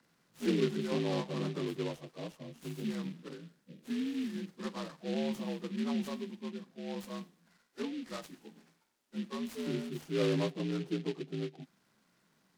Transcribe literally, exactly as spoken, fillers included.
Sí, si yo no, solamente lo llevas a casa, siempre. Y preparas cosas o terminas usando tus propias cosas. Es un clásico. Entonces... Sí, sí, sí, además también siento que tiene